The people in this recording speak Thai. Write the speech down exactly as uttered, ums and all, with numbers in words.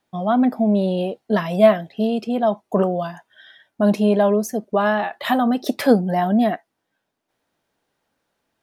อ๋อ ว่ามันคงมีหลายอย่างที่ ที่เรากลัว บางทีเรารู้สึกว่า ถ้าเราไม่คิดถึงแล้วเนี่ย